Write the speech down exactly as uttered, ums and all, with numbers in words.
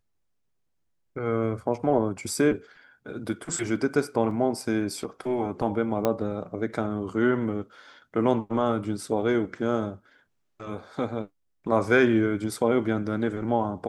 Euh, franchement, euh, tu sais, euh, de tout ce que je déteste dans le monde, c'est surtout euh, tomber malade euh, avec un rhume euh, le lendemain d'une soirée ou bien euh, la veille euh, d'une soirée ou bien d'un événement important.